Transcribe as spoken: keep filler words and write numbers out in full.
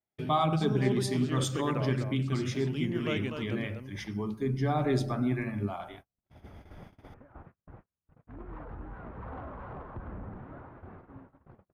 palpebre gli sembrò scorgere piccoli cerchi violenti, elettrici, volteggiare e svanire nell'aria.